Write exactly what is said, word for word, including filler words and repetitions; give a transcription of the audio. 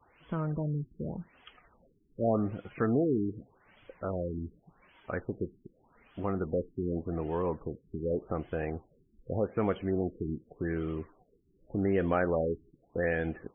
song done this year? Um, for me, um, I think it's one of the best feelings in the world to, to write something that has so much meaning to, to to me in my life, and